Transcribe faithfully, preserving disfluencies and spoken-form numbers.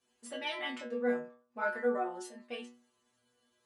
As the man entered the room, Margaret arose and faced him.